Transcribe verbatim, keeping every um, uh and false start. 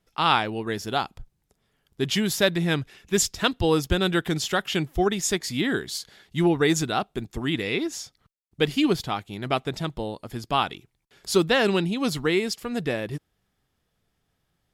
I will raise it up." The Jews said to him, "This temple has been under construction forty-six years. You will raise it up in three days?" But he was talking about the temple of his body. So then, when he was raised from the dead,